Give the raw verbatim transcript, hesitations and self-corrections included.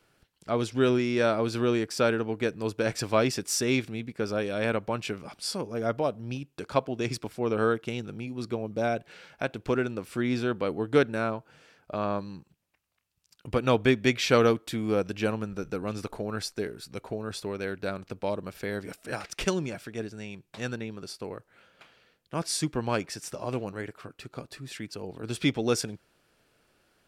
I was really, uh, I was really excited about getting those bags of ice. It saved me because I, I had a bunch of, I'm so like, I bought meat a couple days before the hurricane. The meat was going bad. I had to put it in the freezer, but we're good now. Um, but no, big, big shout out to uh, the gentleman that, that runs the corner stairs, the corner store there down at the bottom of Fairview. Oh, it's killing me. I forget his name and the name of the store. Not Super Mike's. It's the other one right across two, two streets over. There's people listening.